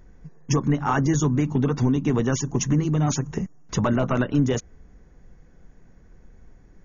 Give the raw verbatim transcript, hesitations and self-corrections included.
जो अपने आजिज और बेकुदरत होने की वजह से कुछ भी नहीं बना सकते। जब अल्लाह ताला इन जैसे